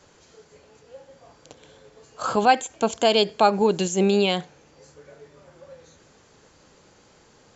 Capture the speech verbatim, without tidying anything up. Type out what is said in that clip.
хватит повторять погоду за меня